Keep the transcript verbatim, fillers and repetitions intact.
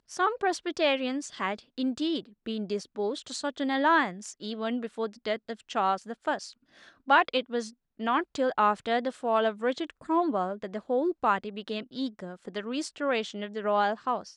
Some Presbyterians had indeed been disposed to such an alliance even before the death of Charles the First, but it was not till after the fall of Richard Cromwell that the whole party became eager for the restoration of the royal house.